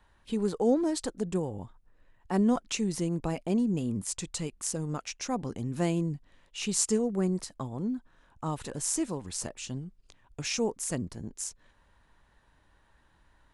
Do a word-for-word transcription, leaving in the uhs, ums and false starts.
He was almost at the door, and not choosing by any means to take so much trouble in vain, she still went on, after a civil reception, a short sentence,